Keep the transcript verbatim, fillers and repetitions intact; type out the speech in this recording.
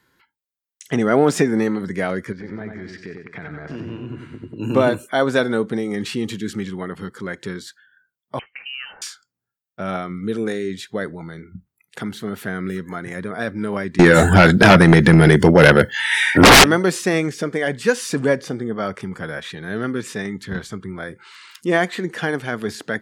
Anyway, I won't say the name of the gallery because it might just get kind of messy. But I was at an opening and she introduced me to one of her collectors. A um, middle-aged white woman, comes from a family of money. I don't. I have no idea how, how they made their money, but whatever. I remember saying something. I just read something about Kim Kardashian. I remember saying to her something like, "Yeah, I actually kind of have respect